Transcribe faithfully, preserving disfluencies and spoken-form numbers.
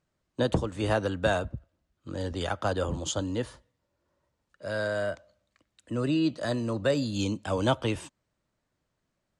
ندخل في هذا الباب الذي عقده المصنف. آه نريد أن نبين أو نقف